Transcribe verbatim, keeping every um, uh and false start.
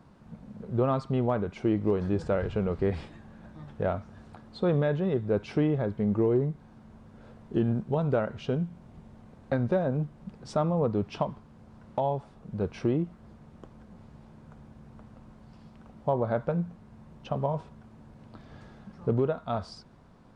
don't ask me why the tree grew in this direction, okay? Yeah. So imagine if the tree has been growing in one direction, and then someone were to chop off the tree, what will happen? Chop off? The Buddha asked,